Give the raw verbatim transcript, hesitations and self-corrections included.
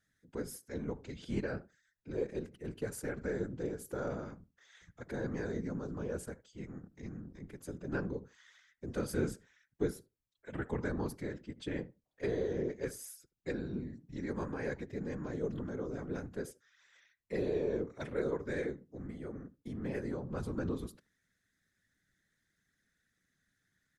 pues en lo que gira el, el quehacer de, de esta Academia de Idiomas Mayas aquí en, en, en Quetzaltenango. Entonces, pues recordemos que el quiché eh, es el idioma maya que tiene mayor número de hablantes, eh, alrededor de un millón y medio, más o menos.